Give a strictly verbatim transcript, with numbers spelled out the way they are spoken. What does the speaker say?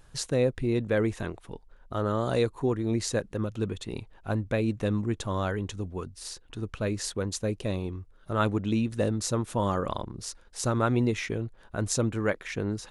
They appeared very thankful, and I accordingly set them at liberty, and bade them retire into the woods, to the place whence they came, and I would leave them some firearms, some ammunition, and some directions